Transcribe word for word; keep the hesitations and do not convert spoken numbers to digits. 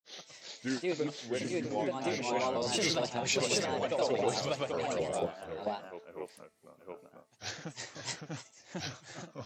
dude, dude, dude, dude, dude, dude, I hope not. I hope not.